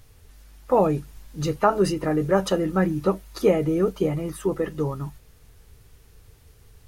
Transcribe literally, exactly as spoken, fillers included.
Poi, gettandosi tra le braccia del marito, chiede e ottiene il suo perdono.